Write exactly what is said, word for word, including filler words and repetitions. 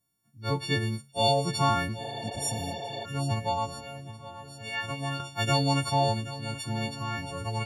No kidding, all the time. I don't want to bother. I don't want to call you too many times. I don't want